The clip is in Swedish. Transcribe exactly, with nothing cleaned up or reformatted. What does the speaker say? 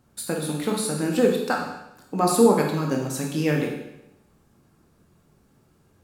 som krossade en ruta och man såg att de hade en massa gear.